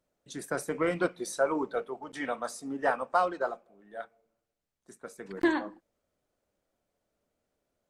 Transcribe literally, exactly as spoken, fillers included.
Ci sta seguendo, ti saluta tuo cugino Massimiliano Paoli dalla Puglia. Ti sta seguendo.